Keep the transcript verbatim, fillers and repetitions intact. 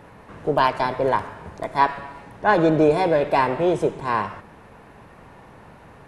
ครูบาอาจารย์เป็นหลักนะครับก็ยินดีให้บริการพี่สิทธา